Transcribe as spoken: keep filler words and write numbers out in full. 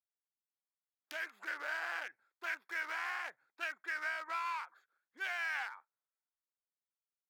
Thanksgiving! Thanksgiving! Thanksgiving rocks! Yeah!